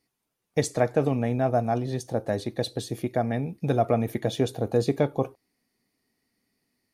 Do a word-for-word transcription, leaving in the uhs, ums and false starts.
Es tracta d'una eina d'anàlisi estratègica específicament de la planificació estratègica corporativa.